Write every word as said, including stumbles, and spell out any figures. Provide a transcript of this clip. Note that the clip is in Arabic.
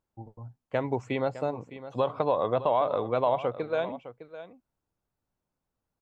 كام بوفيه مثلا؟ خضار قطع قطع وجدع عشرة كده يعني.